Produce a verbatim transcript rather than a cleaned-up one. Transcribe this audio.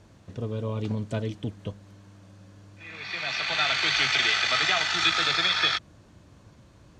proverò a rimontare il tutto. Insieme a Saponara questo è il tridente, ma vediamo più dettagliatamente